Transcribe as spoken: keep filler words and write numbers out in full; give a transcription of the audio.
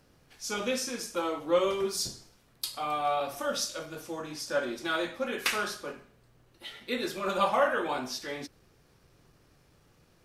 So this is the Rose uh, first of the forty studies. Now they put it first, but it is one of the harder ones, strange.